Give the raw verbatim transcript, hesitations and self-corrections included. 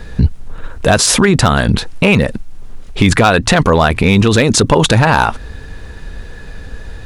That's three times, ain't it? He's got a temper like angels ain't supposed to have.